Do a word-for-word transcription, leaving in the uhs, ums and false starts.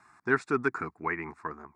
There stood the cook waiting for them.